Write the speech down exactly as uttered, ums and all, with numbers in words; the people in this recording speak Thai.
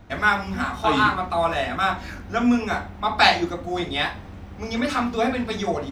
แอมมามึงหาข้ออ้างมาตอแหลมากแล้วมึงอ่ะมาแปะอยู่กับกูอย่างเงี้ยมึงยังไม่ทำตัวให้เป็นประโยชน์อีก